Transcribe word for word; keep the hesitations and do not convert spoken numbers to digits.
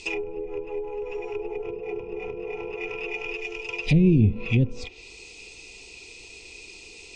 Hey, jetzt